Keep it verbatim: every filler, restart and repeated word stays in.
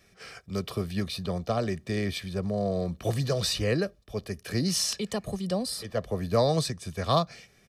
Notre vie occidentale était suffisamment providentielle, protectrice. État-providence. État-providence, et cetera.